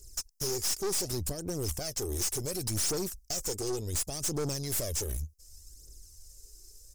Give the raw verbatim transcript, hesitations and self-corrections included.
They exclusively partner with factories committed to safe, ethical, and responsible manufacturing.